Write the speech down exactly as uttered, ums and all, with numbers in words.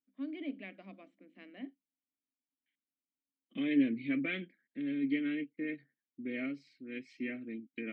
Hangi renkler daha baskın sende? Aynen. Ya ben e, genellikle beyaz ve siyah renkleri